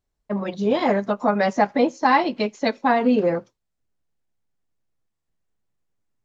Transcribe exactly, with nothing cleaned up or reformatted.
É muito dinheiro, então comece a pensar aí, o que que você faria?